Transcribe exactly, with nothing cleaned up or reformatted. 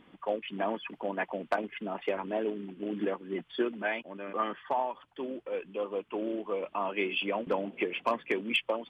qu'on finance ou qu'on accompagne financièrement là, au niveau de leurs études, ben, on a un fort taux euh, de retour euh, en région. Donc, euh, je pense que oui, je pense